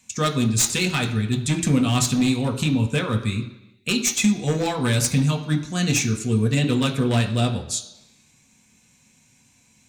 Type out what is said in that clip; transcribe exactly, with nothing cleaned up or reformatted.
struggling to stay hydrated due to an ostomy or chemotherapy, H two O R S can help replenish your fluid and electrolyte levels.